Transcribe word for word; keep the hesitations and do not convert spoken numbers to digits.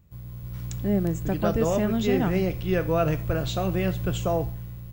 É, mas está acontecendo no geral. Vem aqui agora a recuperação, vem o pessoal